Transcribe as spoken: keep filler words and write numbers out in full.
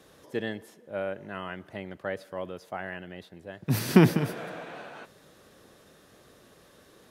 Didn't, uh, now I'm paying the price for all those fire animations, eh?